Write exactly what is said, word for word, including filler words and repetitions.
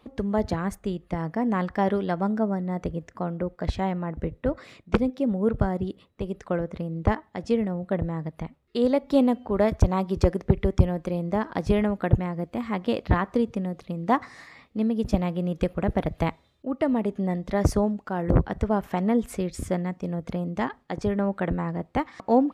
ತುಂಬ ಜಾಸ್ತಿ ಇದ್ದಾಗ ನಾಲ್ಕಾರು ಲವಂಗವನ್ನು ತೆಗೆದುಕೊಂಡು ಕಷಾಯ ಮಾಡಿಬಿಟ್ಟು ದಿನಕ್ಕೆ ಮೂರು ಬಾರಿ ತೆಗೆದುಕೊಳ್ಳೋದ್ರಿಂದ ಅಜೀರ್ಣವು ಕಡಿಮೆ ಆಗುತ್ತೆ. ಏಲಕ್ಕಿಯನ್ನು ಕೂಡ ಚೆನ್ನಾಗಿ ಜಗದ್ಬಿಟ್ಟು ತಿನ್ನೋದ್ರಿಂದ ಅಜೀರ್ಣವು ಕಡಿಮೆ ಆಗುತ್ತೆ. ಹಾಗೆ ರಾತ್ರಿ ತಿನ್ನೋದ್ರಿಂದ ನಿಮಗೆ ಚೆನ್ನಾಗಿ ನಿದ್ದೆ ಕೂಡ ಬರುತ್ತೆ. ಊಟ ಮಾಡಿದ ನಂತರ ಸೋಂಪು ಕಾಳು ಅಥವಾ ಫೆನಲ್ ಸೀಡ್ಸನ್ನು ತಿನ್ನೋದ್ರಿಂದ ಅಜೀರ್ಣವು ಕಡಿಮೆ ಆಗುತ್ತೆ. ಓಂ